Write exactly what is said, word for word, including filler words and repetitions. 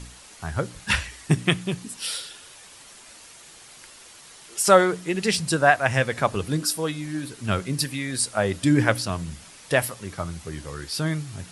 I hope. So, in addition to that, I have a couple of links for you. No interviews. I do have some definitely coming for you very soon. I